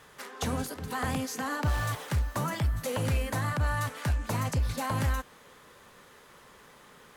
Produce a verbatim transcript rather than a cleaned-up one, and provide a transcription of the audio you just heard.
Чувствую твои слова, боль, ты виноват, объятия я